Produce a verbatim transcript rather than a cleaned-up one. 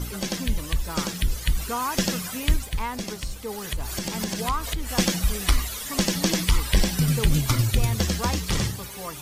in the kingdom of God. God forgives and restores us and washes us clean completely so we can stand righteous before Him.